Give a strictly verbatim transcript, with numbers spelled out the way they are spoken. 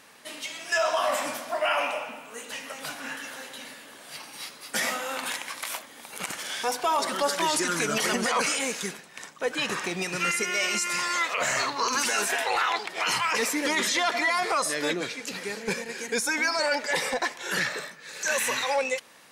Иди нахуй, правда! Поспалочки, поспалочки, камина, подекет. Подекет камина на селяйстве. Ты что, крямпас? Ты себе на ранку.